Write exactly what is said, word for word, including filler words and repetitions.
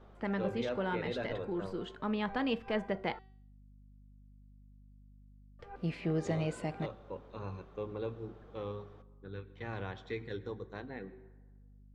te meg az iskolamesterkurzust, ami a tanév kezdete. Ifjú zenészeknek. तो मतलब मतलब क्या राष्ट्रीय खेल तो बताना है